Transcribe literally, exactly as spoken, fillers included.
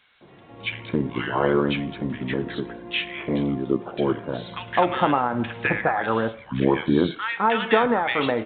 Change the wiring, change the matrix, change the cortex. Oh, come on, Pythagoras. Morpheus. I've done affirmation.